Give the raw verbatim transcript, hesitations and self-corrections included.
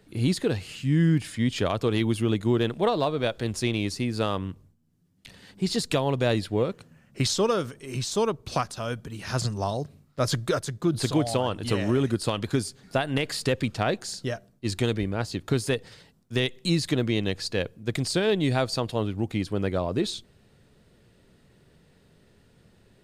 He's got a huge future. I thought he was really good. And what I love about Pezzini is he's um he's just going about his work. He's sort of he's sort of plateaued, but he hasn't lulled. That's a that's a good. It's sign. a good sign. It's yeah. a really good sign because that next step he takes yeah. is going to be massive. Because there there is going to be a next step. The concern you have sometimes with rookies when they go like this.